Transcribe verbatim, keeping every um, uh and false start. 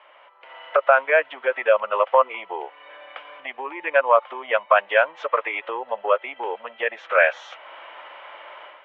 Tetangga juga tidak menelepon ibu. Dibully dengan waktu yang panjang seperti itu membuat ibu menjadi stres.